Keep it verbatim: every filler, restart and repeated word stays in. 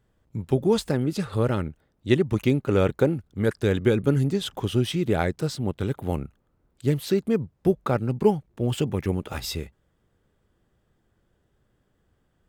بہٕ گوس تمہ وز حٲران ییٚلہ بُکِنگ کلرکن مےٚ طٲلب علمن ہنٛدس خصوصی رعایتس متعلق ووٚن ییٚمہ سۭتۍ مےٚ بُک کرنہٕ برٛونٛہہ پونسہٕ بچومت آسِہے۔